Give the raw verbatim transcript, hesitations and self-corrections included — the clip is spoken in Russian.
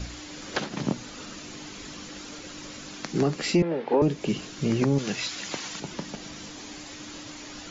Максим Горький. Юность.